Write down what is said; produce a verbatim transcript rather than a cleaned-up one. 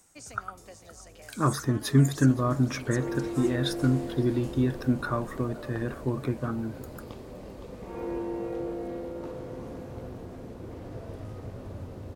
Aus den Zünften waren später die ersten privilegierten Kaufleute hervorgegangen.